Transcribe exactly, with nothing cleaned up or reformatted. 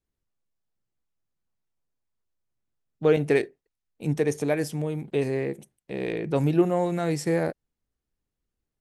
Bueno, Inter- Interestelar es muy... eh, eh, dos mil uno, una odisea